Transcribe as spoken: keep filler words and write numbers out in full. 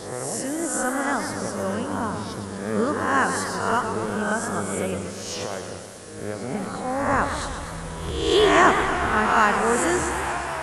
Soon as someone else was going off, Blue House stopped the bus and called out, "Help, my five horses!